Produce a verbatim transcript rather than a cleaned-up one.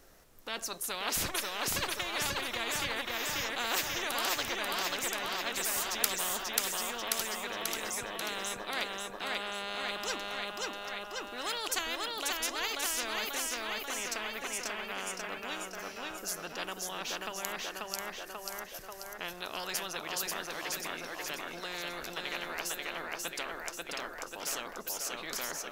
That's what's so awesome. So awesome. So awesome. You guys here. You guys here. Uh, you have all the good ideas. I just steal them all. Steal them all. Steal all your good ideas. Good ideas. Um, all right. Um, all right. All right. Blue. All right. Blue. All right. Blue. We're a little time. A little left tonight. So I think so. I think it's time to get started on the blue. This is the denim wash color. Color. Color. And all these ones that we just ones that we just marked. Blue. And then you got a rest. And then you got a rest. The dark. The dark purple. So. So here's our.